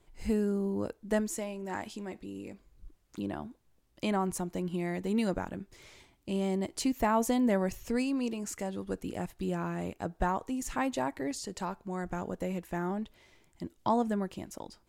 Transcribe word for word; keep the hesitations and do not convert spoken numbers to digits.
who them saying that he might be, you know, in on something here. They knew about him. In two thousand, there were three meetings scheduled with the F B I about these hijackers to talk more about what they had found, and all of them were canceled.